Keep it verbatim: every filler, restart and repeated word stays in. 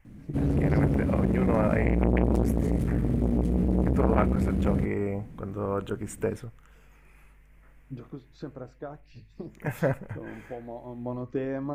Chiaramente ognuno ha i propri gusti. E tu a cosa giochi quando giochi steso? Gioco sempre a scacchi, sono un po' mo- monotema.